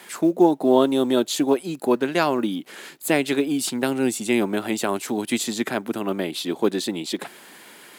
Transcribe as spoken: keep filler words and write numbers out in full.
出过国，你有没有吃过异国的料理？在这个疫情当中的期间，有没有很想要出国去吃吃看不同的美食，或者是你是